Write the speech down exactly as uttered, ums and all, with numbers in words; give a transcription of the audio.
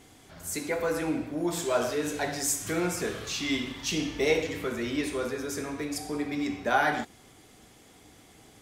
Você quer fazer um curso, às vezes a distância te, te impede de fazer isso, ou às vezes você não tem disponibilidade